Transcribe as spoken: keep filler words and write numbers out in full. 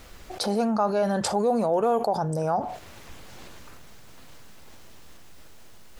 제 생각에는 적용이 어려울 것 같네요.